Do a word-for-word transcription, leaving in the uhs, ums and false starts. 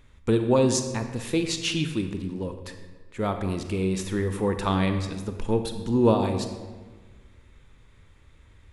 But it was at the face chiefly that he looked, dropping his gaze three or four times as the Pope's blue eyes